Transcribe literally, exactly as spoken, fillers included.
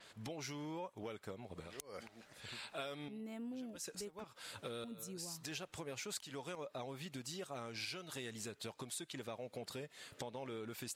Bonjour, welcome Robert. Euh, J'aimerais savoir, euh, déjà première chose qu'il aurait envie de dire à un jeune réalisateur comme ceux qu'il va rencontrer pendant le, le festival.